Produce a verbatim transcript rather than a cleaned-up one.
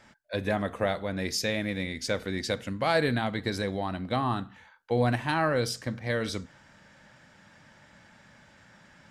a Democrat when they say anything, except for the exception Biden now because they want him gone. But when Harris compares a